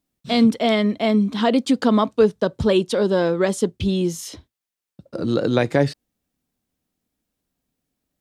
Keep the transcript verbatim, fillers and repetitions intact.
And and and how did you come up with the plates or the recipes? Uh, like I